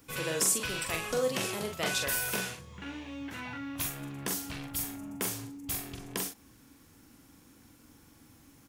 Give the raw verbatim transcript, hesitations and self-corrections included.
for those seeking tranquility and adventure.